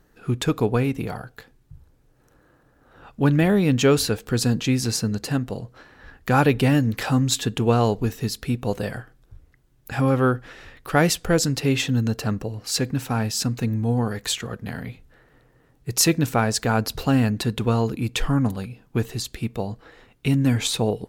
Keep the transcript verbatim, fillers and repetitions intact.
who took away the ark. When Mary and Joseph present Jesus in the temple, God again comes to dwell with his people there. However, Christ's presentation in the temple signifies something more extraordinary. It signifies God's plan to dwell eternally with his people in their souls.